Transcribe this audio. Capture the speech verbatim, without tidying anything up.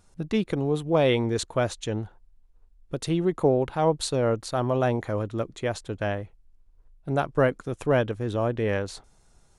The deacon was weighing this question, but he recalled how absurd Samolenko had looked yesterday, and that broke the thread of his ideas.